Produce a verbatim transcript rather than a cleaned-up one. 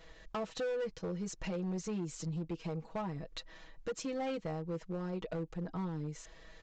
After a little his pain was eased and he became quiet, but he lay there with wide open eyes.